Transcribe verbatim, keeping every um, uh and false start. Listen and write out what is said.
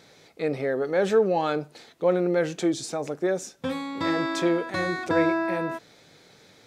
in here. But measure one, going into measure two, just sounds like this, and two, and three, and